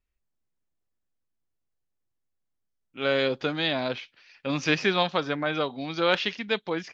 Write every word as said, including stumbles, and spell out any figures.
É, eu também acho. Eu não sei se eles vão fazer mais alguns. Eu achei que depois